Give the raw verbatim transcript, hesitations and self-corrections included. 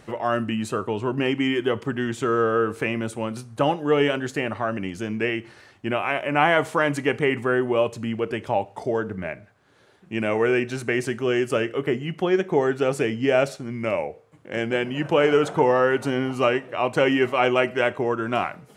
R and B circles where maybe the producer or famous ones don't really understand harmonies, and they, you know, I, and I have friends that get paid very well to be what they call chord men, you know, where they just basically, it's like, okay, you play the chords, they'll say yes and no, and then you play those chords, and it's like, I'll tell you if I like that chord or not.